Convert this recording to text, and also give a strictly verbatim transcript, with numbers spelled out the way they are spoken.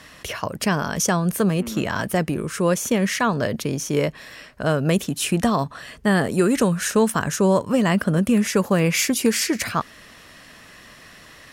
挑战啊，像自媒体啊，再比如说线上的这些呃媒体渠道，那有一种说法说未来可能电视会失去市场。